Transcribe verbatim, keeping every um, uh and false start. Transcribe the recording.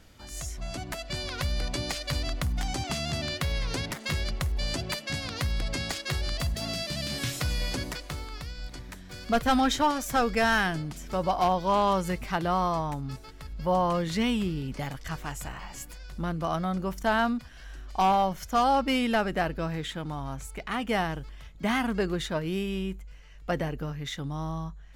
ます。با تماشا سوگند و با آغاز کلام واژه‌ای در قفس است. من با آنان گفتم آفتابی لب درگاه شماست که اگر در بگشایید به درگاه شما